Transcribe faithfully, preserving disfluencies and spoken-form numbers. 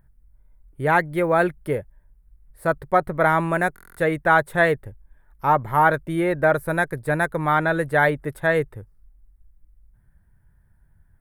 याज्ञवल्क्य शतपथ ब्राह्मणक चैता छथि आ भारतीय दर्शनक जनक मानल जाइत छथि।